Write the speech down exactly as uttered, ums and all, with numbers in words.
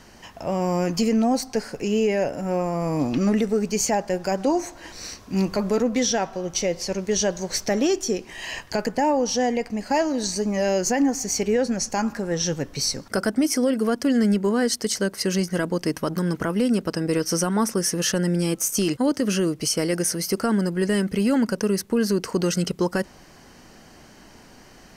девяностых и нулевых десятых годов, как бы рубежа, получается, рубежа двух столетий, когда уже Олег Михайлович занялся серьезно станковой живописью. Как отметила Ольга Ватулина, не бывает, что человек всю жизнь работает в одном направлении, потом берется за масло и совершенно меняет стиль. А вот и в живописи Олега Савостюка мы наблюдаем приемы, которые используют художники-плакатисты.